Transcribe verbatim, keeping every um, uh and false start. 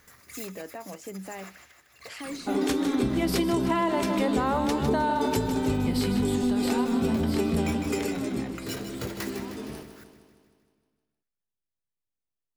记得，但我现在开始。